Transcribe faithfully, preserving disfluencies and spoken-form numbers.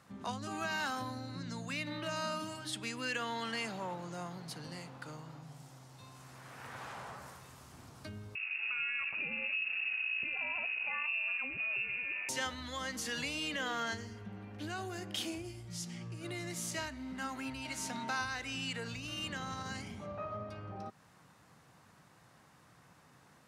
All around when the wind blows, we would only hold on to let go. Someone to lean on, blow a kiss into the sun. All we need is somebody to lean on.